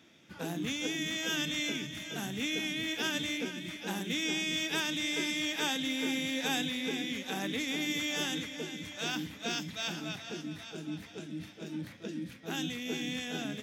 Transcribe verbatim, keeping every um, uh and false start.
Ali, Ali, Ali, Ali, Ali, Ali, Ali, Ali, Ali, Ali, ah, ah, ah, Ali, Ali, Ali.